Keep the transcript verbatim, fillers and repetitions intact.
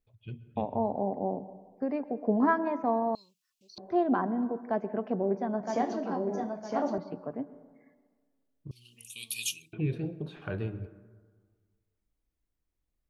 그치? 어어어어. 그리고 공항에서 호텔 많은 곳까지 그렇게 멀지 않아서 지하철 타고 바로 갈 수 있거든? 음, 저희 대중교통이 생각보다 잘 돼 있네.